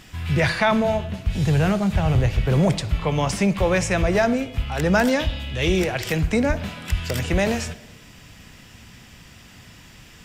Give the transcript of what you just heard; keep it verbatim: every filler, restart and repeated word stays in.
Viajamos, de verdad no contaba los viajes, pero mucho. Como cinco veces a Miami, a Alemania, de ahí a Argentina, Zona Jiménez.